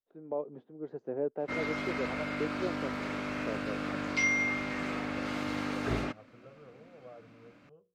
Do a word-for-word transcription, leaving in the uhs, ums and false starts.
Müslüm, Müslüm Gürses Sefer Tayfun'a geçiyor da hemen bekliyorum sen. Hatırlamıyorum ama var mı yok mu?